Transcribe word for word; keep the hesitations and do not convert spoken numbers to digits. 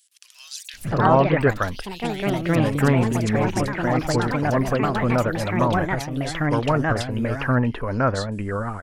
The laws are different. In a dream, you may be transported from one place to another in a moment, or one person may turn into another under your eye.